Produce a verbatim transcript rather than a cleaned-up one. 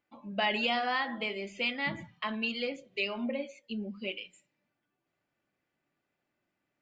Variaba de decenas a miles de hombres y mujeres.